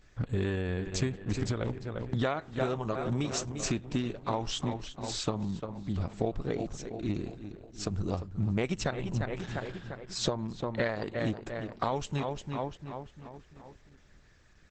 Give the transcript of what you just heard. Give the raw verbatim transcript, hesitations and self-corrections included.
øh, til, vi skal til at lave. Jeg glæder mig nok mest til det afsnit, som vi har forberedt, øh, som hedder Maggie-Time, som er et afsnit